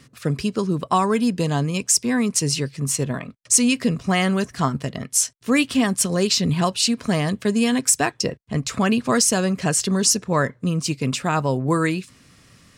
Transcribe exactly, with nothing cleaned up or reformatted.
from people who've already been on the experiences you're considering, so you can plan with confidence. Free cancellation helps you plan for the unexpected, and twenty-four seven customer support means you can travel worry